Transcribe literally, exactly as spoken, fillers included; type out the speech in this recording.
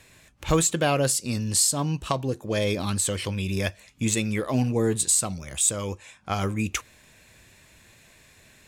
Post about us in some public way on social media using your own words somewhere. So uh, retweet.